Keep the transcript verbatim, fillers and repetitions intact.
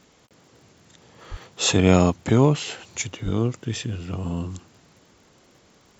сериал пес четвертый сезон